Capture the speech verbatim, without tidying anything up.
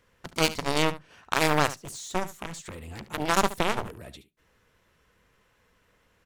update to the new iOS. It's so frustrating. I'm, I'm not a fan of it, Reggie.